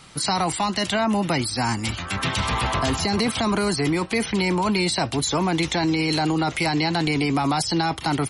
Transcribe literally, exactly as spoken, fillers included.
Sara fantatra momba izany. Tsy andefitra amin'ireo izay miopefy ny moa ny sabotsy izao mandritra ny lanonam-pianiana ny eny Mahamasina mpitandro